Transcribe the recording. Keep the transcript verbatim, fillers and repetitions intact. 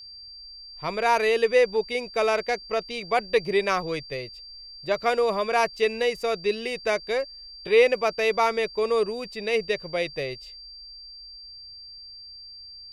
हमरा railway booking क्लर्कक प्रति बड्ड घृणा होइत अछि जखन ओ हमरा चेन्नईसँ दिल्ली तक ट्रेन बतयबामे कोनो रुचि नहि देखबैत अछि।